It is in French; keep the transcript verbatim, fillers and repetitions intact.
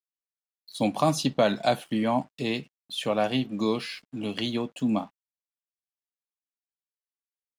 Son principal affluent est, sur la rive gauche, le río Tuma.